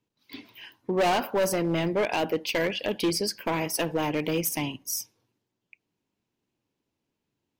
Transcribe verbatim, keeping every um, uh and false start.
Ruff was a member of The Church of Jesus Christ of Latter-day Saints.